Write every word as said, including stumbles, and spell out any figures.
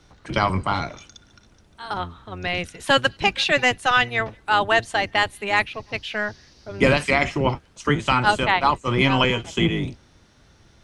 two thousand five. Oh, amazing. So the picture that's on your uh, website, that's the actual picture? From yeah, that's the actual street sign itself. Okay. Also the inlay of the C D.